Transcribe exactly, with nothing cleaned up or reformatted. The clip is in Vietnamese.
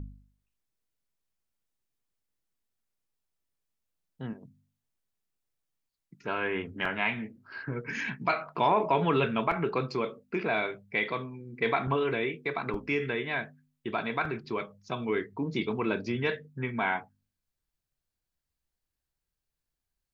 Ừ. Trời, mèo nhanh. Bắt có có một lần nó bắt được con chuột, tức là cái con cái bạn mơ đấy, cái bạn đầu tiên đấy nha, thì bạn ấy bắt được chuột, xong rồi cũng chỉ có một lần duy nhất, nhưng mà